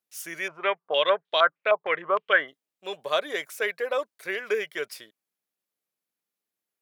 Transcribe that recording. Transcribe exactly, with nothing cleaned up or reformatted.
ସିରିଜ୍‌ର ପର ପାର୍ଟଟା ପଢ଼ିବା ପାଇଁ ମୁଁ ଭାରି ଏକ୍ସାଇଟେଡ୍ ଆଉ ଥ୍ରିଲ୍ଡ ହେଇକି ଅଛି!